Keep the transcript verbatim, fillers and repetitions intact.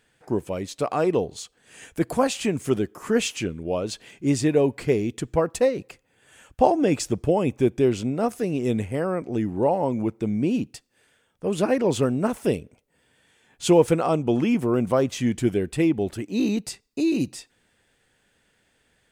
sacrifice to idols. The question for the Christian was, is it okay to partake? Paul makes the point that there's nothing inherently wrong with the meat. Those idols are nothing. So if an unbeliever invites you to their table to eat, eat.